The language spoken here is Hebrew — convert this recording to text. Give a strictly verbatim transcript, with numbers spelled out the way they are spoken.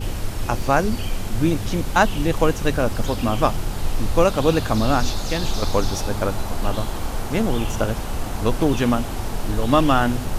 אבל הוא כמעט בלי יכולת לשחק על התקפות מעבר. עם כל הכבוד לקמרה, שכן יש לו יכולת לשחק על התקפות מעבר, מי אמור להצטרף? לא תורג'מן, לא ממן,